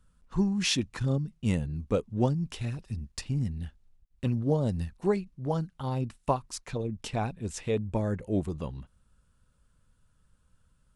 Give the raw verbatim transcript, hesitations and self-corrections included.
Who should come in but one cat and tin? And one great one-eyed fox-colored cat as head barred over them.